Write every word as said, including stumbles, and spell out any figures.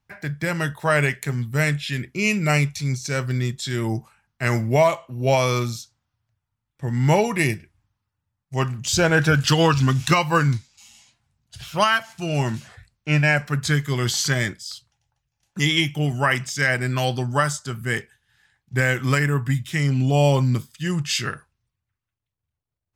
the Democratic Convention in nineteen seventy-two and what was promoted for Senator George McGovern's platform in that particular sense, the Equal Rights Act and all the rest of it that later became law in the future.